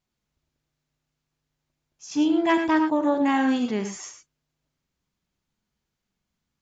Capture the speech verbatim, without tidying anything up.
新型コロナウイルス